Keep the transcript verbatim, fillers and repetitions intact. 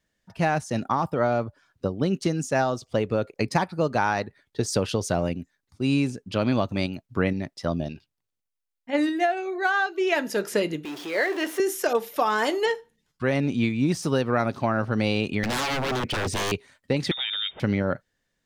podcast and author of the LinkedIn Sales Playbook, a tactical guide to social selling. Please join me in welcoming Brynne Tillman. Hello, Robbie. I'm so excited to be here. This is so fun. Brynne, you used to live around the corner from me. You're now over in New Jersey. Thanks for from your